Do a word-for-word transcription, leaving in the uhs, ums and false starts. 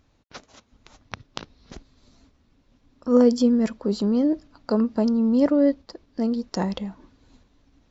владимир кузьмин аккомпанирует на гитаре